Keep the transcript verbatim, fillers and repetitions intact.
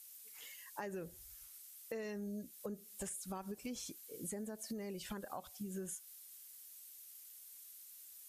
Also, ähm, und das war wirklich sensationell. Ich fand auch dieses